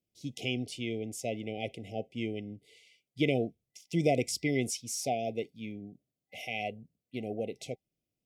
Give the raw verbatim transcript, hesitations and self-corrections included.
he came to you and said, you know, I can help you. And, you know, through that experience, he saw that you had, you know, what it took